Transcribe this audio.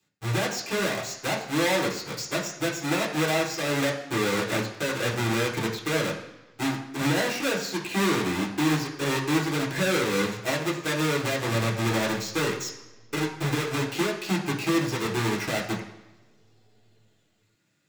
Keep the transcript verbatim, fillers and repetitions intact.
That's chaos. That's lawlessness. That's that's not what I signed up for as part of the American experiment. National security is, a, is an imperative of the federal government of the United States. It, they, they can't keep the kids that are being attracted